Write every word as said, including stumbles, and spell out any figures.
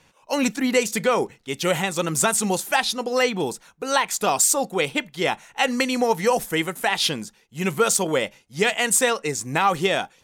Only three days to go. Get your hands on Mzansi's most fashionable labels. Black Star, Silkwear, Hip Gear, and many more of your favorite fashions. Universal Wear year-end sale is now here.